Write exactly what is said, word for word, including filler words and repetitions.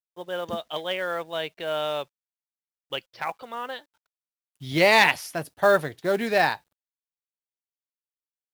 little bit of a, a layer of like uh like talcum on it. Yes, that's perfect. Go do that.